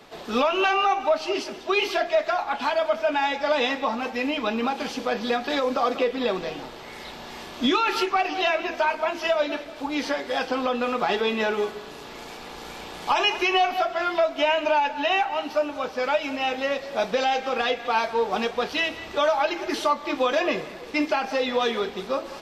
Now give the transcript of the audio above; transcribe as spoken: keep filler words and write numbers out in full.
लन्डनमा बसी पुगिसकेका अठार वर्ष नआएकालाई यहीँ बस्न दिने भन्ने मात्र सिफारिस ल्याउँछ, योभन्दा अरू केही पनि ल्याउँदैन। यो सिफारिस ल्यायो भने चार पाँच सय अहिले पुगिसकेका छन् लन्डनमा भाइ बहिनीहरू। अनि तिनीहरू सबैले ज्ञानराजले अनसन बसेर यिनीहरूले बेलायतको राइट पाएको भनेपछि एउटा अलिकति शक्ति बढ्यो नि, तीन चार सय युवा युवतीको।